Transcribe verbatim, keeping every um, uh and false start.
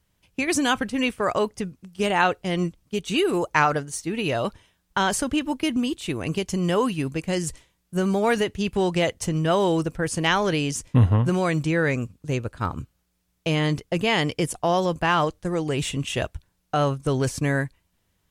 Here's an opportunity for Oak to get out and get you out of the studio uh, so people could meet you and get to know you, because the more that people get to know the personalities, mm-hmm. the more endearing they become. And again, it's all about the relationship of the listener